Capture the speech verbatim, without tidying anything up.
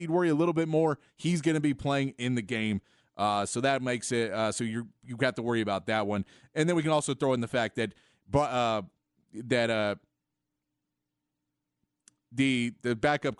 you'd worry a little bit more. He's going to be playing in the game. Uh, so that makes it uh, so you you got to worry about that one. And then we can also throw in the fact that uh, that uh, the the backup